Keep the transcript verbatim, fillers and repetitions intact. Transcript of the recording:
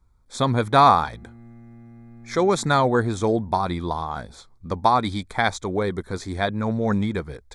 Some have died. Show us now where his old body lies, the body he cast away because he had no more need of it.